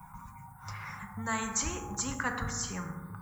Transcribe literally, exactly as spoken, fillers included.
найди дико тусим.